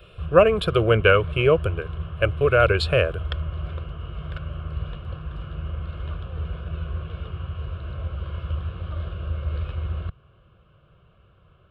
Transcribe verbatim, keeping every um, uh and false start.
Running to the window, he opened it and put out his head.